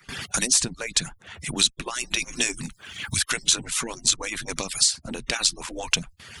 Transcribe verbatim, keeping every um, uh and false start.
An instant later, it was blinding noon, with crimson fronds waving above us and a dazzle of water,